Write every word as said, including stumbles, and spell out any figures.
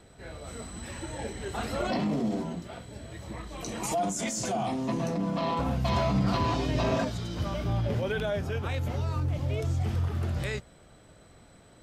Franziska. Wo wollt ihr da jetzt hin?